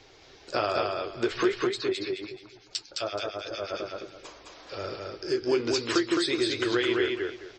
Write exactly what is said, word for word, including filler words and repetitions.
uh, the frequency, uh, uh, uh, uh, when the frequency is greater